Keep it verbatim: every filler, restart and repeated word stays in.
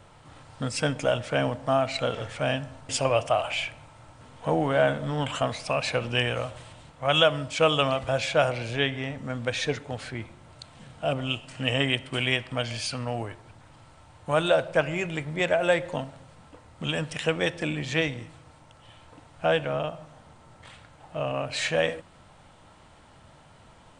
من سنة ألفين واثناشر ل ألفين وسبعطعش، هو يعني نقول خمسطعش دايرة. وهلا ان شاء الله بهالشهر الجاي بنبشركم فيه قبل نهاية ولاية مجلس النواب. وهلا التغيير الكبير عليكم بالانتخابات اللي جاية، هيدا آه شيء